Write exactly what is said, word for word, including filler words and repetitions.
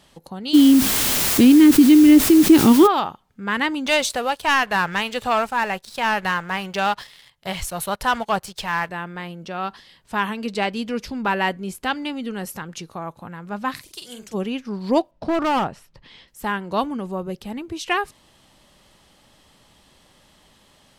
کنیم به این نتیجه میرسیم که آقا منم اینجا اشتباه کردم، من اینجا تعارف علکی کردم، من اینجا احساساتم قاطی کردم، من اینجا فرهنگ جدید رو چون بلد نیستم نمیدونستم چی کار کنم. و وقتی که اینطوری رک و راست سنگامون رو وا بکنیم پیش رفت